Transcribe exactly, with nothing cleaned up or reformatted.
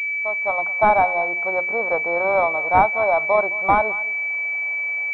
socijalnog staranja i poljoprivrede i ruralnog razvoja Boris Marić